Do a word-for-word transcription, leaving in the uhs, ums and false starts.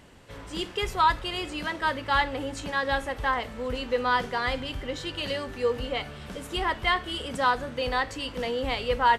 जीभ के स्वाद के लिए जीवन का अधिकार नहीं छीना जा सकता है। बूढ़ी बीमार गाय भी कृषि के लिए उपयोगी है। इसकी हत्या की इजाजत देना ठीक नहीं है। ये भारत